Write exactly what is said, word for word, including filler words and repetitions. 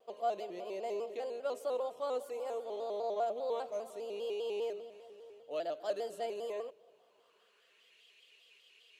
ينقلب إليك البصر خاسئا وهو حسير ولقد زينا